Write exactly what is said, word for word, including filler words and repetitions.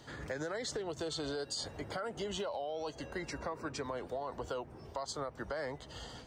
And the nice thing with this is it's, it kind of gives you all like the creature comforts you might want without busting up your bank.